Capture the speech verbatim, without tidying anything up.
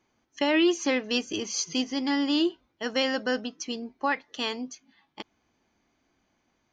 Ferry service is seasonally available between Port Kent and